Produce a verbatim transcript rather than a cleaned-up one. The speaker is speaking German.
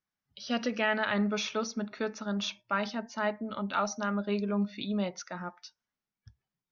Ich hätte gerne einen Beschluss mit kürzeren Speicherzeiten und Ausnahmeregelungen für E-Mails gehabt.